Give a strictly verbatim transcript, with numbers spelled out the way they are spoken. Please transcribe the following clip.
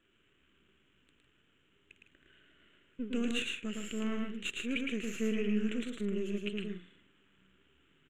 дочь посла, четвертая серия на русском языке.